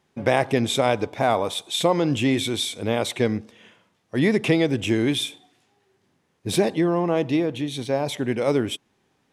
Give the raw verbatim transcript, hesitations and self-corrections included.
back inside the palace, summoned Jesus and asked him, "Are you the king of the Jews?" "Is that your own idea?" Jesus asked, "or did others